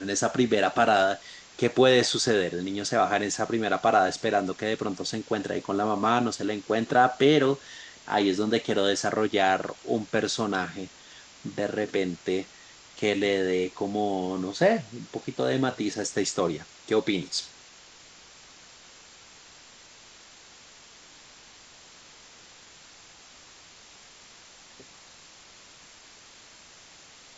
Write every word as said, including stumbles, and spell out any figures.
en esa primera parada, ¿qué puede suceder? El niño se baja en esa primera parada esperando que de pronto se encuentre ahí con la mamá, no se la encuentra, pero ahí es donde quiero desarrollar un personaje de repente que le dé como, no sé, un poquito de matiz a esta historia. ¿Qué opinas?